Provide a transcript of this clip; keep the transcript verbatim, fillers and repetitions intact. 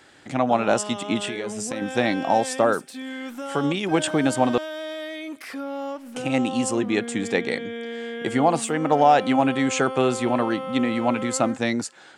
I kind of wanted to ask each, each of you guys the same thing. I'll start. For me, Witch Queen is one of the can easily be a Tuesday game. If you want to stream it a lot, you want to do Sherpas, you want to re, you know, you want to do some things,